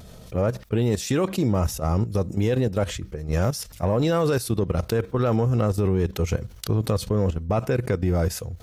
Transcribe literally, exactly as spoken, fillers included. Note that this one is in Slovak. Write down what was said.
priniesť širokým masám za mierne drahší peniaz, ale oni naozaj sú dobrá. To je podľa môjho názoru je to, že to som tam spomenul, že baterka deviceov.